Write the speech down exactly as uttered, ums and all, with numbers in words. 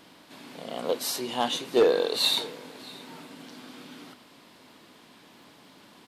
And let's see how she does.